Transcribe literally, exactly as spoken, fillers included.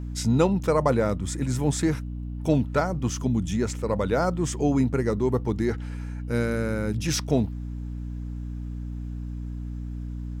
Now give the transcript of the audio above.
não trabalhados, eles vão ser contados como dias trabalhados ou o empregador vai poder é, descontar